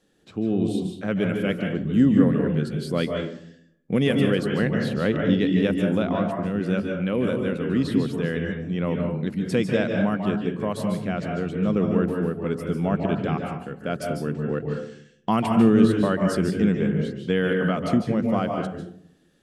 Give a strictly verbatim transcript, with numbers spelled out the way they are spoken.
tools have been effective with you growing your business? Like, when you have to raise awareness, right? You get you have to let entrepreneurs know that there's a resource there. And, you know, if you take that market, the crossing the chasm, there's another word for it, but it's the market adoption curve. That's the word for it. Entrepreneurs are considered innovators. They're about two point five percent